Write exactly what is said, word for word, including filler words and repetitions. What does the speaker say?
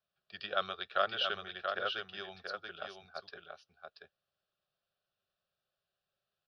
die die amerikanische Militärregierung zugelassen hatte.